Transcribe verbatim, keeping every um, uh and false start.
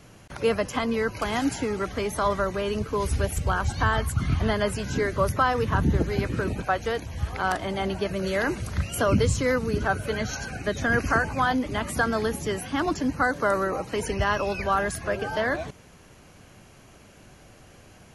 We have a ten year plan to replace all of our wading pools with splash pads, and then as each year goes by, we have to reapprove the budget uh, in any given year. So this year we have finished the Turner Park one. Next on the list is Hamilton Park, where we're replacing that old water spigot there.